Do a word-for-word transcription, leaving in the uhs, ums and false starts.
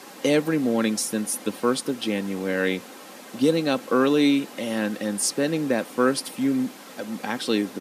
every morning since the first of January, getting up early and, and spending that first few, actually the